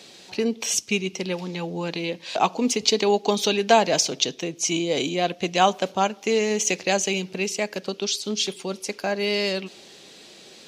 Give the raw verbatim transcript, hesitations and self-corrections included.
Prind spiritele uneori. Acum se cere o consolidare a societății, iar pe de altă parte se creează impresia că totuși sunt și forțe care